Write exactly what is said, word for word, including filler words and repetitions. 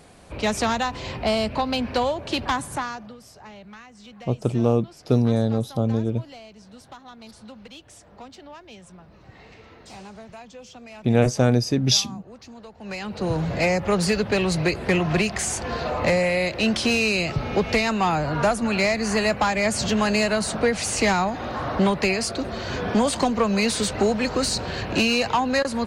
Que a senhora é, comentou que passados é, mais de dez Hatırlattım anos, yani o sahneleri. Mulheres dos parlamentos do B R I C S continua a mesma. Final sahnesi bir şey. O último documento é produzido pelos pelo B R I C S, é, em que o tema das mulheres ele aparece de maneira superficial no texto, nos compromissos públicos e ao mesmo